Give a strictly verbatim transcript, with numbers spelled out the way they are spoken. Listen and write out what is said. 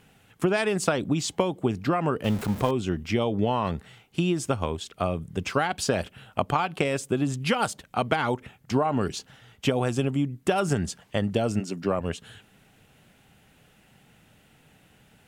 For that insight, we spoke with drummer and composer Joe Wong. He is the host of The Trap Set, a podcast that is just about drummers. Joe has interviewed dozens and dozens of drummers.